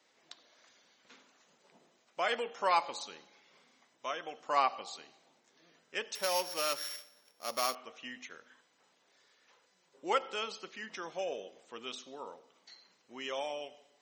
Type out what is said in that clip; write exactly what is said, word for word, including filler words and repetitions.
Bible prophecy. Bible prophecy. It tells us about the future. What does the future hold for this world? We all